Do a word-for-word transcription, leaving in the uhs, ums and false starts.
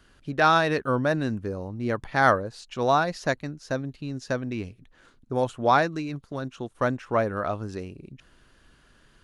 He died at Ermenonville, near Paris, July second, seventeen seventy-eight, the most widely influential French writer of his age.